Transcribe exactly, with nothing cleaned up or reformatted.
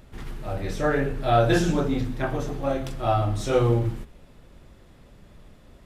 Uh, to get started, uh, this is what these templates look like. Um, so